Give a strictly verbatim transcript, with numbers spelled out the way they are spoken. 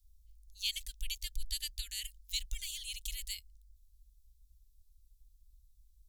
எனக்கு பிடித்த புத்தகத் தொடர் விற்பனையில் இருக்கிறது.